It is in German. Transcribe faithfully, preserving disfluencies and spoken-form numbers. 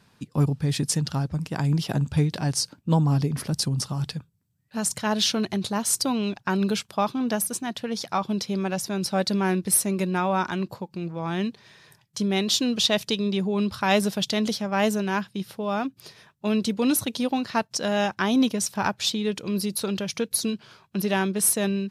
die Europäische Zentralbank ja eigentlich anpeilt als normale Inflationsrate. Du hast gerade schon Entlastung angesprochen. Das ist natürlich auch ein Thema, das wir uns heute mal ein bisschen genauer angucken wollen. Die Menschen beschäftigen die hohen Preise verständlicherweise nach wie vor. Und die Bundesregierung hat äh, einiges verabschiedet, um sie zu unterstützen und sie da ein bisschen